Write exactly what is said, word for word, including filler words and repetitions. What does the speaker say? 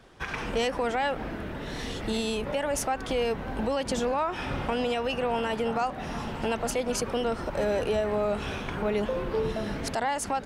Я их уважаю. И в первой схватке было тяжело. Он меня выигрывал на один балл. На последних секундах э, я его валил. Вторая схватка.